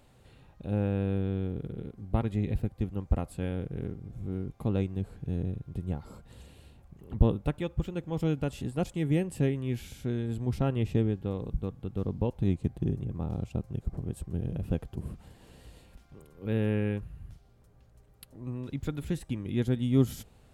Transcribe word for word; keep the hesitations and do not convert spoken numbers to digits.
bardziej efektywną pracę w kolejnych dniach. Bo taki odpoczynek może dać znacznie więcej niż zmuszanie siebie do, do, do, do roboty, kiedy nie ma żadnych, powiedzmy, efektów. I przede wszystkim, jeżeli już